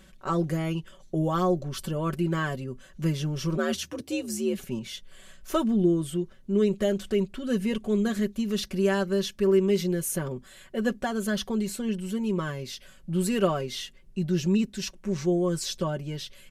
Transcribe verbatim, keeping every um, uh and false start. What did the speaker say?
alguém ou algo extraordinário. Vejam os jornais desportivos e afins. Fabuloso, no entanto, tem tudo a ver com narrativas criadas pela imaginação, adaptadas às condições dos animais, dos heróis e dos mitos que povoam as histórias